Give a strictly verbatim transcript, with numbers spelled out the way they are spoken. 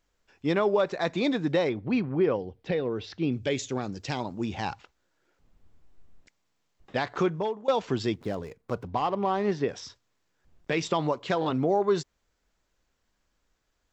You know what? At the end of the day, we will tailor a scheme based around the talent we have. That could bode well for Zeke Elliott. But the bottom line is this. Based on what Kellen Moore was